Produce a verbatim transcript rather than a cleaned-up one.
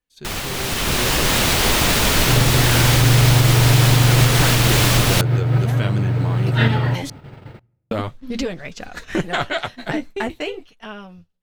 The, the, the feminine mind. So you're doing a great job. No, I, I think um,